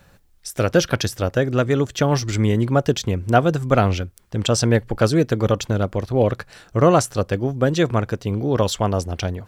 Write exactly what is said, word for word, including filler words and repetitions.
Strateżka czy strateg dla wielu wciąż brzmi enigmatycznie, nawet w branży. Tymczasem, jak pokazuje tegoroczny raport Work, rola strategów będzie w marketingu rosła na znaczeniu.